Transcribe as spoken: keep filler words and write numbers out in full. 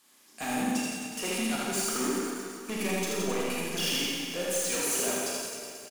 and, taking up his crook, began to awaken the sheep that still slept.